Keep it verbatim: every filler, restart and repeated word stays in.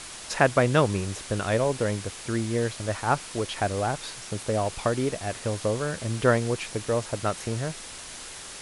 had by no means been idle during the three years and a half which had elapsed since they all partied at Hillsover, and during which the girls had not seen her.